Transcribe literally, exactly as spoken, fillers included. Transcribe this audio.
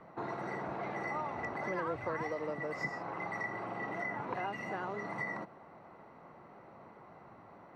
I'm going to record a little of this. Yeah, sounds.